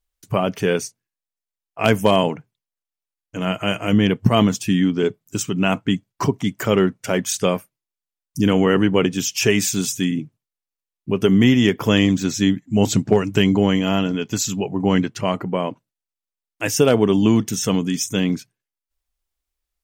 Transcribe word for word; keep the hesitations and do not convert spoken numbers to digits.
podcast, I vowed, and I, I made a promise to you that this would not be cookie cutter type stuff, you know, where everybody just chases the what the media claims is the most important thing going on, and that this is what we're going to talk about. I said I would allude to some of these things.